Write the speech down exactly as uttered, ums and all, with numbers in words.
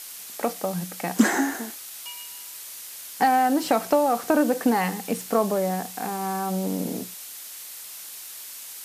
Просто гидке. Е, ну що, хто, хто ризикне і спробує? Е,